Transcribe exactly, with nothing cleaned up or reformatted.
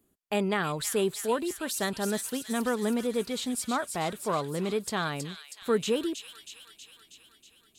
And now, save forty percent on the Sleep Number limited edition smart bed for a limited time. For J D